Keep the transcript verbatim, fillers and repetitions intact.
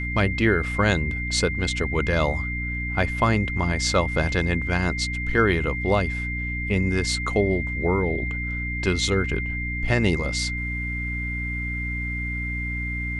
"My dear friend," said Mister Waddell, "I find myself at an advanced period of life in this cold world, deserted, penniless,